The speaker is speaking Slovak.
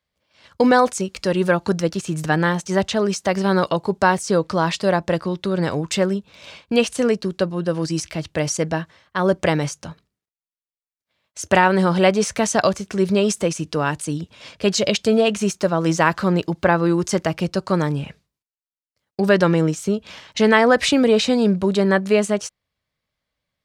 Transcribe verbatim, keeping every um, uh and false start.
Umelci, ktorí v roku dvetisícdvanásť začali s tzv. Okupáciou kláštora pre kultúrne účely, nechceli túto budovu získať pre seba, ale pre mesto. Z právneho hľadiska sa ocitli v neistej situácii, keďže ešte neexistovali zákony upravujúce takéto konanie. Uvedomili si, že najlepším riešením bude nadviazať